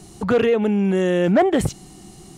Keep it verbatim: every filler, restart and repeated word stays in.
قري من مندس